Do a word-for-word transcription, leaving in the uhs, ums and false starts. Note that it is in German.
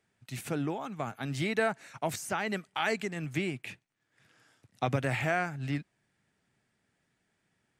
die verloren waren, ein jeder auf seinem eigenen Weg. Aber der Herr